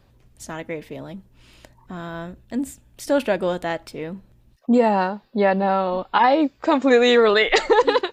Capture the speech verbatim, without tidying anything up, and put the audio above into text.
It's not a great feeling. Um, and s- still struggle with that too. Yeah, yeah, no, I completely relate.